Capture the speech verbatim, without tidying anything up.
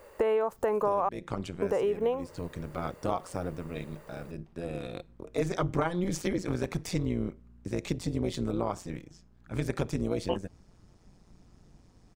They often go the big controversy in the evening. He's talking about Dark Side of the Ring. Uh, the, the is it a brand new series or is it a continue? Is it a continuation of the last series? I think it's a continuation. Isn't it?